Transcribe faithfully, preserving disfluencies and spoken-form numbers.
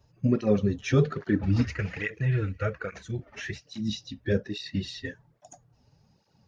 Мы должны четко предвидеть конкретный результат к концу шестидесяти пятой сессии.